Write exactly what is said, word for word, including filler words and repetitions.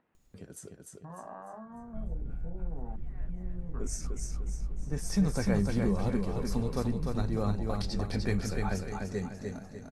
で、背の高いビルはあるけど、その隣は空き地でペンペンペンペンペンペンペン。